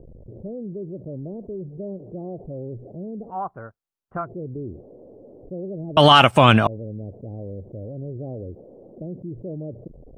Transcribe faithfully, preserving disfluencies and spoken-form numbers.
Turn visit for Mappers, Golf Host, and author Tucker B. So we're going to have a lot of fun over the next hour or so. And as always, thank you so much.